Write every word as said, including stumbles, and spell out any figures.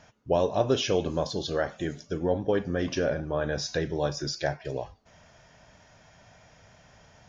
While other shoulder muscles are active, the rhomboid major and minor stabilize the scapula.